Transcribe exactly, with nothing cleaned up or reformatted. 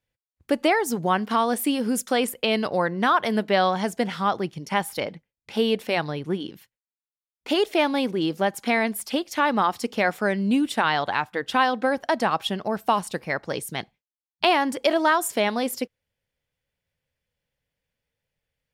But there's one policy whose place in or not in the bill has been hotly contested: paid family leave. Paid family leave lets parents take time off to care for a new child after childbirth, adoption, or foster care placement. And it allows families to